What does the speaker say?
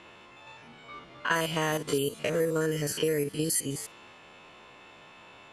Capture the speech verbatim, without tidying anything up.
I had the Everyone Has Gary Busey's